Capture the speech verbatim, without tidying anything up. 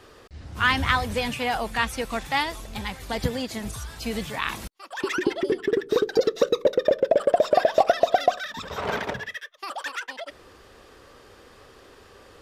I'm Alexandria Ocasio-Cortez, and I pledge allegiance to the draft.